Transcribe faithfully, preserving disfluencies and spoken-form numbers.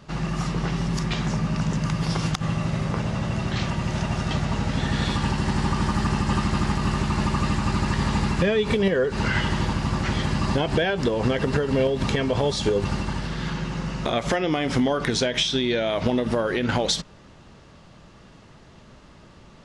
Yeah, you can hear it. Not bad though, not compared to my old Campbell Hausfeld. A friend of mine from work is actually uh, one of our in-house